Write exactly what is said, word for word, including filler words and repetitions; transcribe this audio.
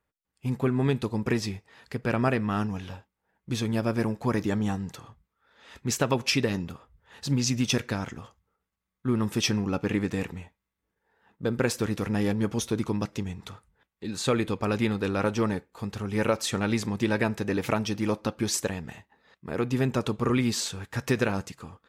In quel momento compresi che per amare Manuel bisognava avere un cuore di amianto. Mi stava uccidendo. Smisi di cercarlo. Lui non fece nulla per rivedermi. Ben presto ritornai al mio posto di combattimento. Il solito paladino della ragione contro l'irrazionalismo dilagante delle frange di lotta più estreme. Ma ero diventato prolisso e cattedratico